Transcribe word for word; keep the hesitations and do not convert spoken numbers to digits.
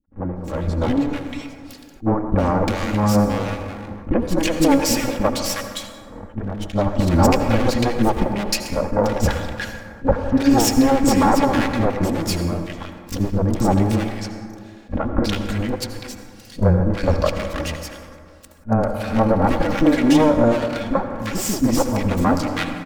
Freies Leitchen und da ist mal jetzt mal das Mal sehen, was es sind. Ganz klar, die Laufen, das ist nicht mal von der Titel. Ja, das ist ja sehr, sehr, sehr emotional. Wenn ich noch nicht mal lesen lese, dann können wir zu lesen. Weil nicht das weiter falsch ist. Äh, am Anfang steht nur, äh, das ist nicht so von der Mann.